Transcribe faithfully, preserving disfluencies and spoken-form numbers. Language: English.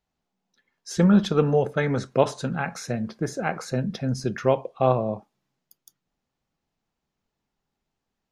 Similar to the more famous Boston accent, this accent tends to drop "r".